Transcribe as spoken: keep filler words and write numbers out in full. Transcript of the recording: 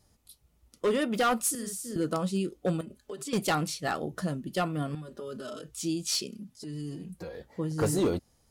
我觉得比较自私的东西，我们我自己讲起来，我可能比较没有那么多的激情，就是对，或是可是有